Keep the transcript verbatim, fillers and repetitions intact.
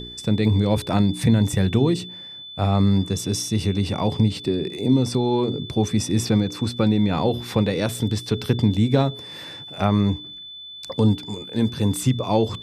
Dann denken wir oft an finanziell durch. Ähm, das ist sicherlich auch nicht äh, immer so. Profis ist, wenn wir jetzt Fußball nehmen, ja auch von der ersten bis zur dritten Liga. Ähm, und im Prinzip auch